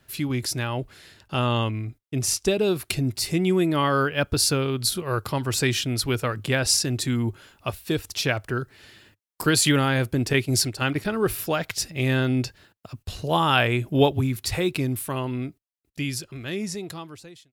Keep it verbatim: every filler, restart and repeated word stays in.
a few weeks now. Um, instead of continuing our episodes or conversations with our guests into a fifth chapter, Chris, you and I have been taking some time to kind of reflect and apply what we've taken from these amazing conversations.